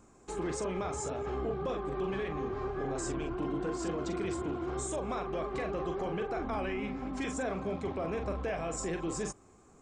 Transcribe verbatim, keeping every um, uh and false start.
Destruição em massa, o bug do milênio, o nascimento do terceiro anticristo, somado à queda do cometa Halley, fizeram com que o planeta Terra se reduzisse